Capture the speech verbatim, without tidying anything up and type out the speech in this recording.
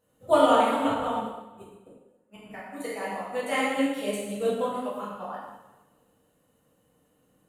ควรรอในห้องรับรองกับผู้จัดการก่อนเพื่อแจ้งเรื่องเคสนี้เบื้องต้นให้เขาฟังก่อน